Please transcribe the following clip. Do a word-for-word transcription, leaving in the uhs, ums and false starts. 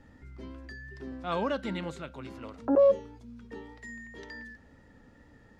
Ahora tenemos la coliflor.